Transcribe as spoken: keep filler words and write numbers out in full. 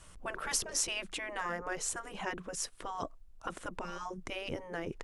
When Christmas Eve drew nigh, my silly head was full of the ball day and night.